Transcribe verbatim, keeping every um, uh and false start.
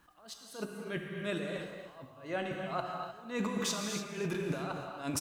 ಅಷ್ಟು ಸರ್ತಿ ಮೆಟ್ಟ ಮೇಲೆ ಆ ಪ್ರಯಾಣಿಕ ಕೊನೆಗೂ ಕ್ಷಮೆ ಕೇಳಿದ್ರಿಂದ ನಂಗೆ